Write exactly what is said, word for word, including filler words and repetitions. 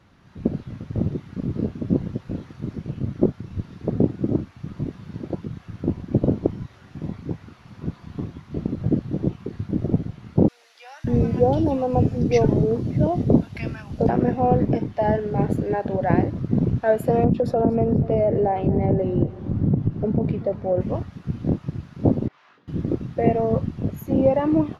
Yo no me maquillo mucho, porque mejor estar más natural. A veces me echo solamente liner y un poquito de polvo. Pero si éramos